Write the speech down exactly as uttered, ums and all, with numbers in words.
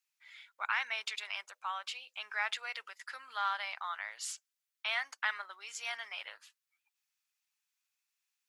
where I majored in anthropology and graduated with cum laude honors. And I'm a Louisiana native.